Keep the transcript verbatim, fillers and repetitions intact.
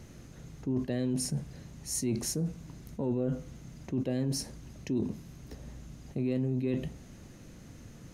two times six over two times two. Again we get